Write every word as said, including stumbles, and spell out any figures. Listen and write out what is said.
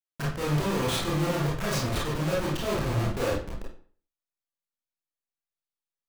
At their door stood one of the peasants with a metal totem on their head.